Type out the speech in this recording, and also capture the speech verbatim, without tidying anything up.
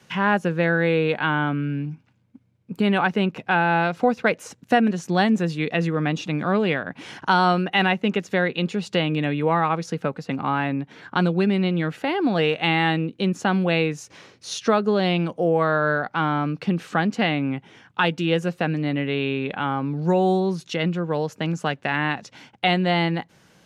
has a very, um, you know, I think uh, forthright feminist lens, as you as you were mentioning earlier, um, and I think it's very interesting. You know, you are obviously focusing on on the women in your family, and in some ways struggling or um, confronting ideas of femininity, um, roles, gender roles, things like that, and then